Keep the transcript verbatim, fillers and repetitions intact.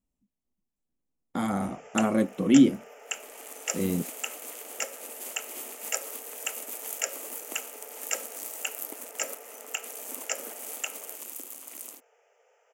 a, a la rectoría. Eh,